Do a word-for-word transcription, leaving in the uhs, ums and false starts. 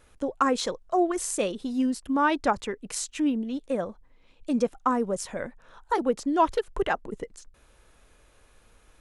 though I shall always say he used my daughter extremely ill, and if I was her, I would not have put up with it."